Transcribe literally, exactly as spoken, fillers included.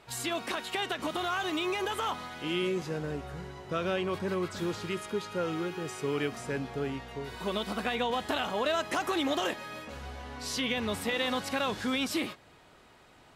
詩を書き換えたことのある人間だぞ。いいじゃないか。互いの手の内を知り尽くした上で総力戦といこう。この戦いが終わったら俺は過去に戻る。資源の精霊の力を封印し